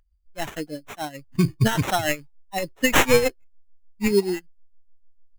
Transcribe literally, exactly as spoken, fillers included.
Yes, I did. Sorry. Not sorry. I appreciate you